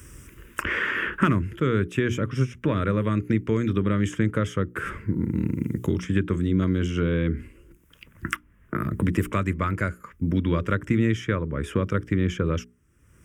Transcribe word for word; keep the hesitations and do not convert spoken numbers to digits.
Áno, to je tiež akože plán relevantný point, dobrá myšlienka, však ako určite to vnímame, že akoby tie vklady v bankách budú atraktívnejšie, alebo aj sú atraktívnejšie,